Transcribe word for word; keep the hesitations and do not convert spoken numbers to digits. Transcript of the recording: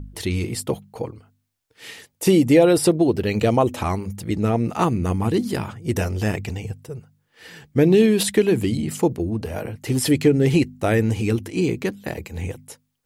tre i Stockholm. Tidigare så bodde det en gammal tant vid namn Anna-Maria i den lägenheten. Men nu skulle vi få bo där tills vi kunde hitta en helt egen lägenhet.